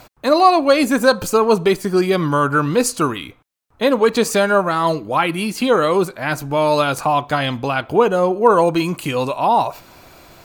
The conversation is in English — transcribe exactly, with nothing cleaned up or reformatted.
In a lot of ways, this episode was basically a murder mystery, in which it centered around why these heroes, as well as Hawkeye and Black Widow, were all being killed off.